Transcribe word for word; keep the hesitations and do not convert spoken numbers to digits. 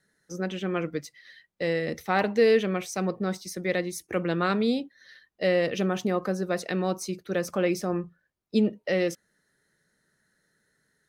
To znaczy, że masz być y, twardy, że masz w samotności sobie radzić z problemami, y, że masz nie okazywać emocji, które z kolei są in, y,